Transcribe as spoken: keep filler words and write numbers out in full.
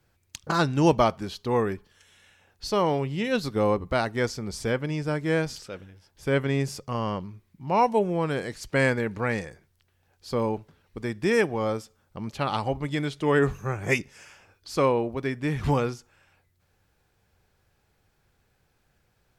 I knew about this story. So years ago, I guess in the seventies, I guess. seventies. seventies, um, Marvel wanted to expand their brand. So what they did was, I'm trying, I hope I'm getting the story right. So what they did was,